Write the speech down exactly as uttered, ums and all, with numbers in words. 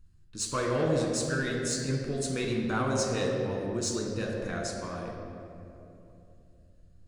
Despite all his experience, impulse made him bow his head while the whistling death passed by.